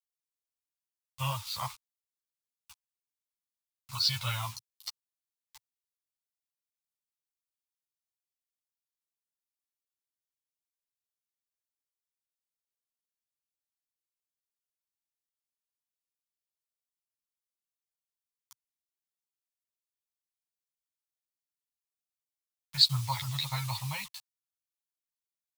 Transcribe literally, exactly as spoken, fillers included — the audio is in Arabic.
اه صح. بسيطة يا عم. اسم البحر اللي بيطلق عليه البحر ميت؟